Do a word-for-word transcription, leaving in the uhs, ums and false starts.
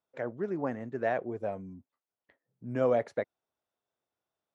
I really went into that with um no expectation.